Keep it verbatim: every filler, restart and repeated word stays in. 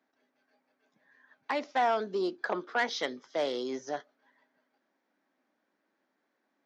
I found the compression phase